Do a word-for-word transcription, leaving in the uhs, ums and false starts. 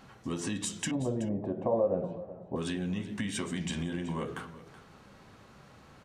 with its two millimeter tolerance was a unique piece of engineering work.